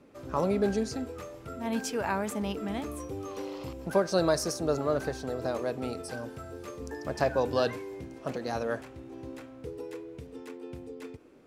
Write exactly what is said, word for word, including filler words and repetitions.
How long have you been juicing? ninety-two hours and eight minutes. Unfortunately, my system doesn't run efficiently without red meat, so my type O blood hunter-gatherer.